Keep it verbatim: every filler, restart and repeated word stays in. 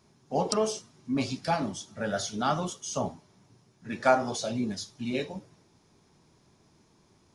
Otros mexicanos relacionados son: Ricardo Salinas Pliego.